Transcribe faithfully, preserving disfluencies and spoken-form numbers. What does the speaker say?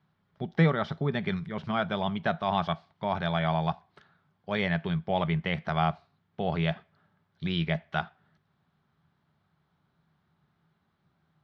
Mutta teoriassa kuitenkin, jos me ajatellaan mitä tahansa kahdella jalalla ojennetuin polvin tehtävää pohje liikettä,